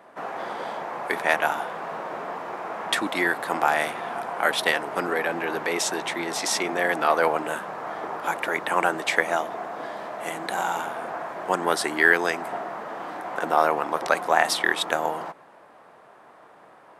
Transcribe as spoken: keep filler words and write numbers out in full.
We've had uh, two deer come by our stand, one right under the base of the tree as you've seen there, and the other one uh, walked right down on the trail. And uh, one was a yearling, and the other one looked like last year's doe.